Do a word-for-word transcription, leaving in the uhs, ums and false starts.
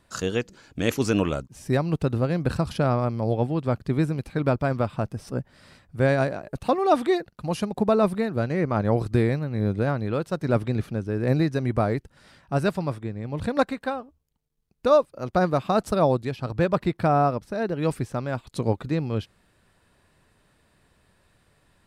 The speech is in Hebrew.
אחרת. מאיפה זה נולד? סיימנו את הדברים בכך שהמעורבות והאקטיביזם התחיל ב-אלפיים ואחת עשרה. והתחלנו להפגין, כמו שמקובל להפגין, ואני, מה, אני עורך דין, אני יודע, אני לא יצאתי להפגין לפני זה, אין לי את זה מבית, אז איפה מפגינים? הולכים לכיכר. טוב, אלפיים ואחת עשרה עוד, יש הרבה בכיכר, בסדר, יופי, שמח, רוקדים.